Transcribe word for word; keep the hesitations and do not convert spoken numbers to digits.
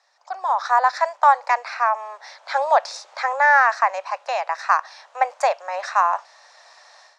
คุณหมอคะแล้วขั้นตอนการทำทั้งหมดทั้งหน้าค่ะในแพ็กเกจอะค่ะมันเจ็บไหมคะ